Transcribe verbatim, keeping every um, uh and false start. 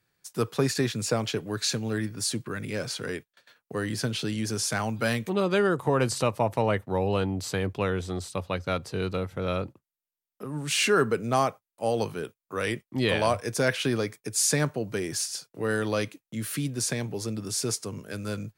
the PlayStation sound chip works similarly to the Super N E S, right? Where you essentially use a sound bank. Well, no, they recorded stuff off of like Roland samplers and stuff like that too, though, for that. Sure, but not all of it, right? Yeah. A lot. It's actually like, it's sample based, where like you feed the samples into the system and then